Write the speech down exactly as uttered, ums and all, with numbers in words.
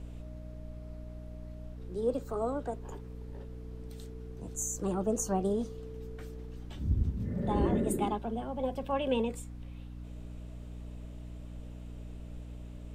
Beautiful, but it's, my oven's ready. I just got out from the oven after forty minutes.